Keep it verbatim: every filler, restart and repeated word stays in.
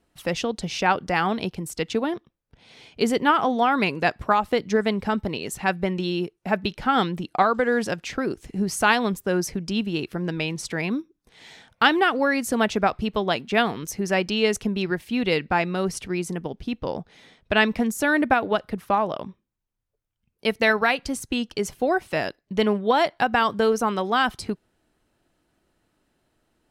official to shout down a constituent? Is it not alarming that profit-driven companies have been the have become the arbiters of truth who silence those who deviate from the mainstream? I'm not worried so much about people like Jones, whose ideas can be refuted by most reasonable people, but I'm concerned about what could follow. If their right to speak is forfeit, then what about those on the left who